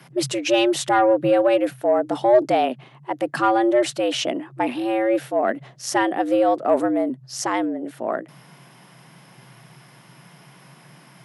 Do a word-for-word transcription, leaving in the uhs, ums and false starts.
Mister James Starr will be awaited for the whole day at the Colander Station by Harry Ford, son of the old overman Simon Ford.